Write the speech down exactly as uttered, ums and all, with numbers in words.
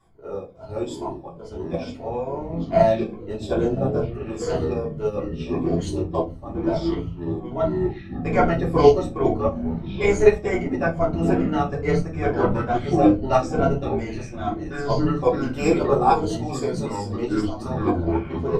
uh, huisman wordt, dat is een berg. Oh. En in Shalin had het in het centrum op de hoogste top van de berg. Want ik heb met je vrouw gesproken. Eerst heeft tegen me dat van toen ze die naam de eerste keer hoorde, dacht ze, dacht ze dat het een meisjesnaam is. Op, op die keer op de lagere school zijn ze een meisjesnaam.